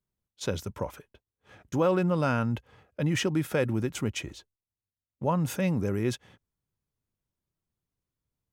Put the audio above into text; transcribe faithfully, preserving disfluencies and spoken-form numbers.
says the prophet. Dwell in the land, and you shall be fed with its riches. One thing there is